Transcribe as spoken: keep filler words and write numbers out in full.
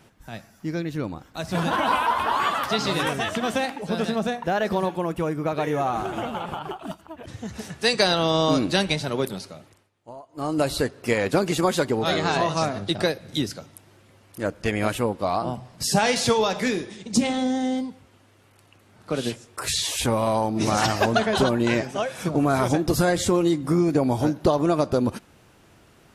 はい。いい加減にしろお前。あ、すみません。ジェシーです。すみません。本当すみません。誰この子の教育係は。前回あのーうん、じゃんけんしたの覚えてますか？あ、なんだしたっけ？じゃんけんしましたっけ僕。はいはい。一回いいですか？やってみましょうか。最初はグー。じゃーん。これです。くっしょー、お前本当に。お前本当最初にグーでお前本当危なかった。